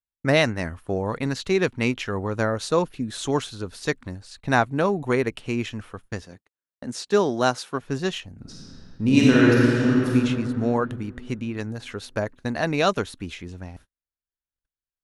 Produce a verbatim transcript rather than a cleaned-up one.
Man, therefore, in a state of nature where there are so few sources of sickness, can have no great occasion for physic, and still less for physicians. Neither is the human species more to be pitied in this respect than any other species of animal.